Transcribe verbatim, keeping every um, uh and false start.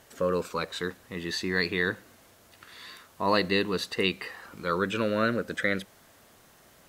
photo flexor, as you see right here. All I did was take the original one with the trans